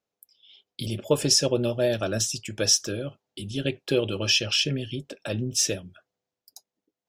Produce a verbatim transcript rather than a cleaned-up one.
Il est professeur honoraire à l'Institut Pasteur et directeur de recherche émérite à l'Inserm.